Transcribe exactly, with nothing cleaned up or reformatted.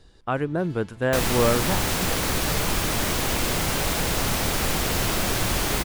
I remembered there were rats.